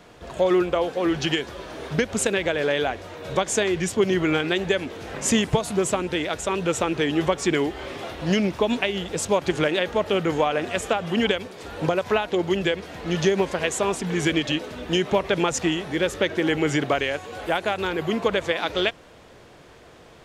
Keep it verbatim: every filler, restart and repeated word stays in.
xoolul ndaw xoolul jigéen bépp sénégalais lay laaj vaccin yi disponible na nañ dem si poste de santé yi ak centre de santé yi ñu vacciné wu ñun comme ay sportif lañ ay porteurs de voix lañ stade bu ñu dem mbala plateau bu ñu dem ñu jéem a fexe sensibiliser nit yi ñuy porter masque yi di respecter les mesures barrières yaakaar naa ne bu ñu ko defee ak lépp